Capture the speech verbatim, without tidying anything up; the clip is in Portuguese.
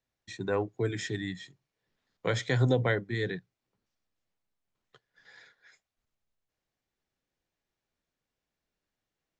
né? O Coelho Xerife. Eu acho que é Hanna-Barbera.